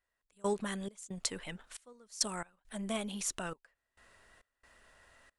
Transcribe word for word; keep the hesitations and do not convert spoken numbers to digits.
The old man listened to him, full of sorrow, and then he spoke.